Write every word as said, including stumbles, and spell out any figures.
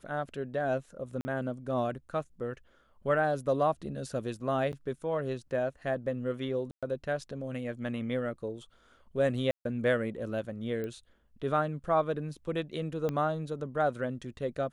after death of the man of God, Cuthbert, whereas the loftiness of his life before his death had been revealed by the testimony of many miracles, when he had been buried eleven years, divine providence put it into the minds of the brethren to take up